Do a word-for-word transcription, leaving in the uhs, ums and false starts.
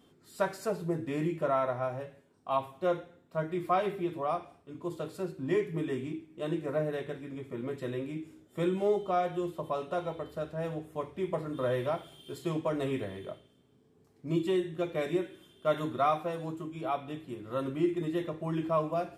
Success में देरी करा रहा है। आफ्टर पैंतीस ये थोड़ा इनको सक्सेस लेट मिलेगी, यानी कि रह रह करके इनकी फिल्में चलेंगी। फिल्मों का जो सफलता का प्रतिशत है वो चालीस परसेंट रहेगा, इससे ऊपर नहीं रहेगा। नीचे इनका कैरियर का जो ग्राफ है वो, चूंकि आप देखिए रणबीर के नीचे कपूर लिखा हुआ है,